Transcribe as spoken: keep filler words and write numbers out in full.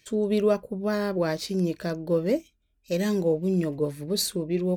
Suubirwa kuba bwa kinnyika ggobe era ng'obunnyogovu busuubirwa